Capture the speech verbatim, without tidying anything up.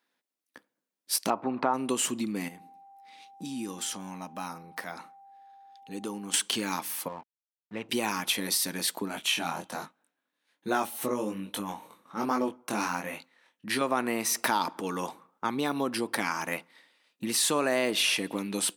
Sta puntando su di me. Io sono la banca. Le do uno schiaffo. Le piace essere sculacciata. La affronto, ama lottare. Giovane scapolo, amiamo giocare. Il sole esce quando